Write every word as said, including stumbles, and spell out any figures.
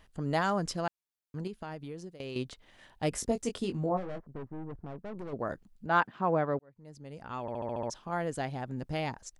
From now until I'm seventy-five years of age, I expect to keep more or less busy with my regular work, not, however, working as many hours as hard as I have in the past.